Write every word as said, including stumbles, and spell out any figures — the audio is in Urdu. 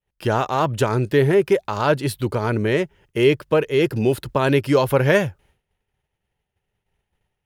کیا آپ جانتے ہیں کہ آج اس دکان میں ایک پر ایک مفت پانے کی آفر ہے؟